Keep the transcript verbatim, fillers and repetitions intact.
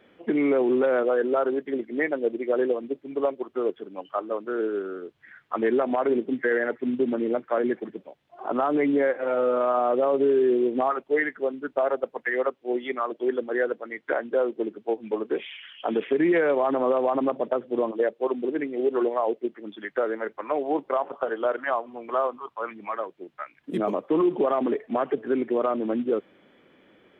உள்ள எல்லாரும் வீட்டுகளுக்குமே நாங்க விடிகாலையில வந்து துண்டு தான் கொடுத்து வச்சிருந்தோம். காலைல வந்து அந்த எல்லா மாடுகளுக்கும் தேவையான துண்டு மணி எல்லாம் காலையில கொடுத்துட்டோம். நாங்க இங்க அதாவது நாலு கோயிலுக்கு வந்து தாரதப்பட்டையோட போய் நாலு கோயில மரியாதை பண்ணிட்டு அஞ்சாவது கோயிலுக்கு போகும் பொழுது அந்த பெரிய வானம் அதாவது வானம்லாம் பட்டாசு போடுவாங்க இல்லையா, போடும்பொழுது நீங்க ஊர்ல உள்ளவங்க அவுத்து விட்டுருக்குன்னு சொல்லிட்டு அதே மாதிரி பண்ணோம். ஊர் கிராமத்தார் எல்லாருமே அவங்கவுங்களா வந்து ஒரு பதினஞ்சு மாடு அவுத்து விட்டாங்க. நம்ம தொழுவுக்கு வராமலே மாட்டு திடலுக்கு வராம மஞ்சள்